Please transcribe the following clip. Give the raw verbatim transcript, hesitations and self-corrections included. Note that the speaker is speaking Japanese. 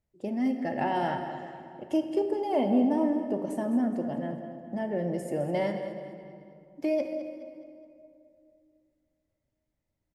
いけないから、結局ね、にまんとかさんまんとかな、なるんですよね。で、